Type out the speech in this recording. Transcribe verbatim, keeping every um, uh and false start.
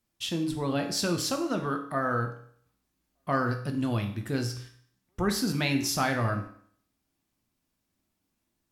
were like, so some of them are, are are annoying because Bruce's main sidearm